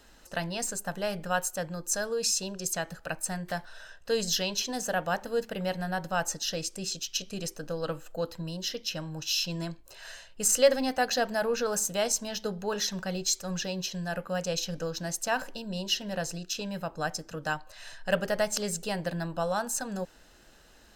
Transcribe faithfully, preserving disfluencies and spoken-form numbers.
в стране составляет двадцать одна целая семь десятых процента, то есть женщины зарабатывают примерно на двадцать шесть тысяч четыреста долларов в год меньше, чем мужчины. Исследование также обнаружило связь между большим количеством женщин на руководящих должностях и меньшими различиями в оплате труда. Работодатели с гендерным балансом, но